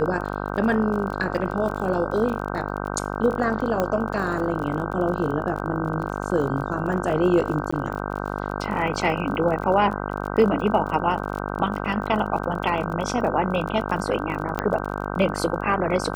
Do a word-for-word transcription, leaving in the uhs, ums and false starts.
รือว่าแล้วมันอาจจะเป็นเพราะว่าพอเราเอ้ยแบบรูปร่างที่เราต้องการอะไรอย่างเงี้ยเนาะพอเราเห็นแล้วแบบมันเสริมความมั่นใจได้เยอะจริงๆอ่ะใช่ใช่เห็นด้วยเพราะว่าคือเหมือนที่บอกค่ะว่าบางครั้งการออกกำลังกายมันไม่ใช่แบบว่าเน้นแค่ความสวยงามนะคือแบบหนึ่งสุขภาพเราได้สุข